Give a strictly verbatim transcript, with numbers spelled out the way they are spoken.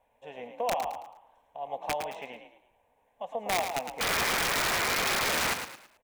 主人とはもう顔見知り、まあ、そんな関係です。